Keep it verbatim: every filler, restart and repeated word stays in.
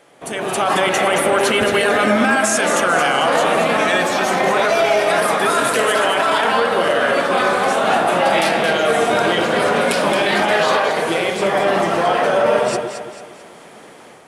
Tabletop Day twenty fourteen, and we have a massive turnout, and it's just wonderful. This is going on everywhere, and uh, we have that entire stack of games over there. We brought those.